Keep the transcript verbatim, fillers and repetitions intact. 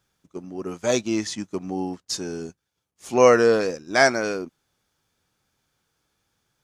You could move to Vegas. You could move to Florida, Atlanta,